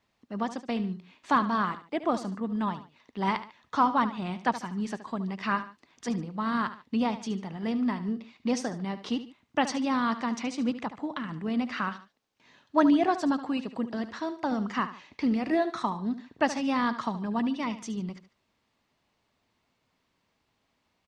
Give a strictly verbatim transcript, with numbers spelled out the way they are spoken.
ไม่ว่าจะเป็นฝ่าบาทได้โปรดสำรวมหน่อยและขอหวานแหจับสามีสักคนนะคะจะเห็นได้ว่านิยายจีนแต่ละเล่มนั้นได้เสริมแนวคิดปรัชญาการใช้ชีวิตกับผู้อ่านด้วยนะคะวันนี้เราจะมาคุยกับคุณเอิร์ธเพิ่มเติมค่ะถึงในเรื่องของปรัชญาของนวนิยายจีน